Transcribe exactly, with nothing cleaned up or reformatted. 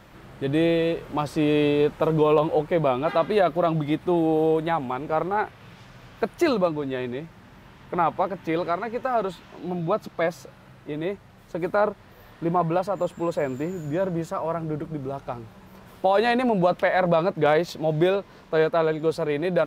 Jadi masih tergolong oke banget, tapi ya kurang begitu nyaman karena kecil bangkunya ini. Kenapa kecil? Karena kita harus membuat space ini sekitar lima belas atau sepuluh sentimeter biar bisa orang duduk di belakang. Pokoknya ini membuat P R banget guys, mobil Toyota Land Cruiser ini. Dan